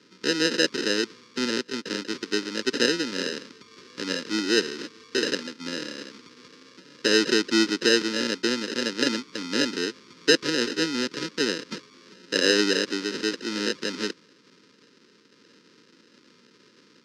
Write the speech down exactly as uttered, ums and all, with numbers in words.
In this episode, Enos encounters the vision of a chosen man, and that he is the Son of Man. Those who accuse the chosen man of being the Son of Women and remember, the person with the rest. So that is the fifty minutes and his